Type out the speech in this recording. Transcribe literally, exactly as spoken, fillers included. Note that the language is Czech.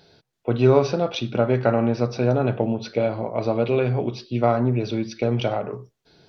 Podílel se na přípravě kanonizace Jana Nepomuckého a zavedl jeho uctívání v jezuitském řádu.